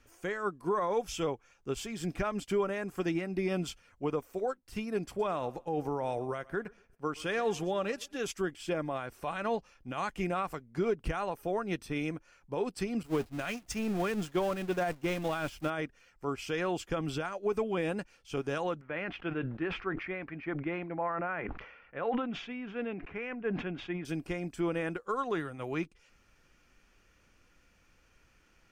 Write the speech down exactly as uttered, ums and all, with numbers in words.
Fair Grove. So the season comes to an end for the Indians with a fourteen and twelve overall record. Versailles won its district semifinal, knocking off a good California team. Both teams with nineteen wins going into that game last night. Versailles comes out with a win, so they'll advance to the district championship game tomorrow night. Eldon season and Camdenton season came to an end earlier in the week.